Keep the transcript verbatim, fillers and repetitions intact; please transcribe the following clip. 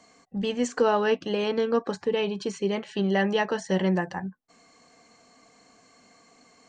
Bi disko hauek lehenengo postura iritsi ziren Finlandiako zerrendatan.